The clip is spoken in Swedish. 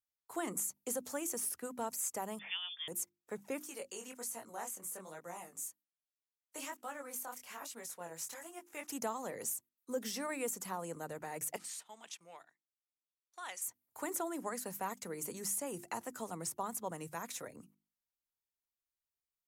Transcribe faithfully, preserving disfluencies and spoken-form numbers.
Quince is a place to scoop up stunning goods for fifty to eighty percent less than similar brands. They have buttery soft cashmere sweaters starting at fifty dollars, luxurious Italian leather bags, and so much more. Plus, Quince only works with factories that use safe, ethical, and responsible manufacturing.